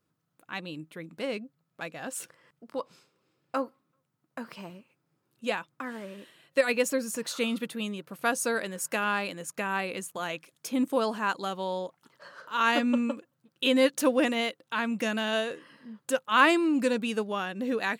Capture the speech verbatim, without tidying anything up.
I mean, dream big, I guess. Well, oh, okay. Yeah. All right. There, I guess there's this exchange between the professor and this guy, and this guy is like tinfoil hat level. I'm in it to win it. I'm gonna, I'm gonna be the one who actually